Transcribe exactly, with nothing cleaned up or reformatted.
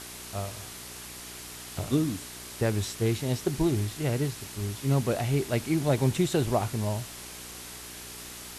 uh, uh, blues. Devastation. It's the blues. Yeah, it is the blues. You know, but I hate like even like when Two says rock and roll.